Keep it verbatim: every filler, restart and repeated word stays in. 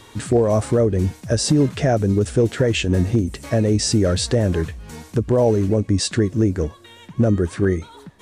For off-roading, a sealed cabin with filtration and heat and A C are standard. The Brawly won't be street legal. Number three.